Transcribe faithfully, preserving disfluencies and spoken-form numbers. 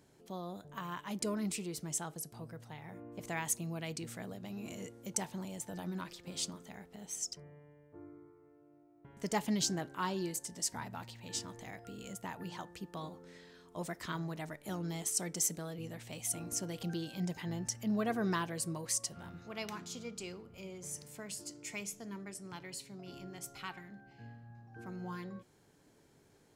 Uh, I don't introduce myself as a poker player. If they're asking what I do for a living, it, it definitely is that I'm an occupational therapist. The definition that I use to describe occupational therapy is that we help people overcome whatever illness or disability they're facing so they can be independent in whatever matters most to them. What I want you to do is first trace the numbers and letters for me in this pattern from one